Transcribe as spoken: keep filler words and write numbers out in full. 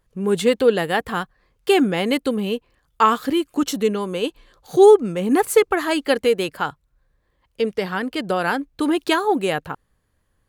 مجھے تو لگا تھا کہ میں نے تمہیں آخری کچھ دنوں میں خوب محنت سے پڑھائی کرتے دیکھا۔ امتحان کے دوران تمہیں کیا ہو گیا تھا؟